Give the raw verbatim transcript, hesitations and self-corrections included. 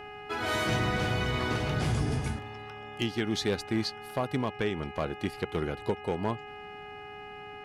Η γερουσιαστής Φάτιμα Πέιμαν παραιτήθηκε από το Εργατικό Κόμμα